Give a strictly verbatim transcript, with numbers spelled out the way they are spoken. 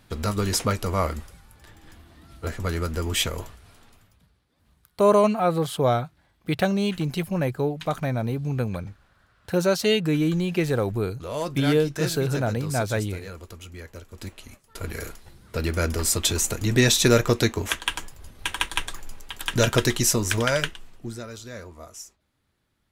Dawno nie smajtowałem, ale chyba nie będę musiał. Toron Adarशआ बिथांनि दिन्थिफुंनायखौ बाख्नायनानै बुंदोंमोन, थोजासे गैयैनि गेजेरावबो बियो गोसो होनानै नाजायो. Bo to brzmi jak narkotyki. To nie, to nie będą soczyste. Nie bierzcie narkotyków. Narkotyki są złe, uzależniają was.